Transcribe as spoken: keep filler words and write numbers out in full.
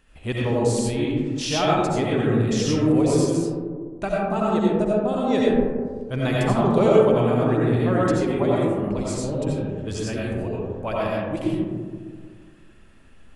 Hit low speed, shout together in their shrill voices, "Taramanya, Taramanya!" and they tumbled over one another in their hurry to get away from a place haunted, as they thought, by that wicked